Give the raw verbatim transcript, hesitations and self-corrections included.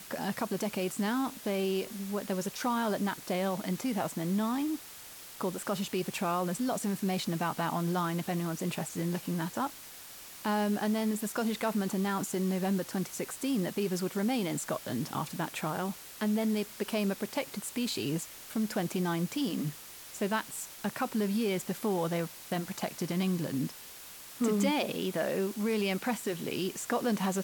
a couple of decades now. They, there was a trial at Knapdale in two thousand nine called the Scottish Beaver Trial. There's lots of information about that online if anyone's interested in looking that up. Um, and then the Scottish Government announced in November twenty sixteen that beavers would remain in Scotland after that trial, and then they became a protected species from twenty nineteen. So that's a couple of years before they were then protected in England. Hmm. Today, though, really impressively, Scotland has a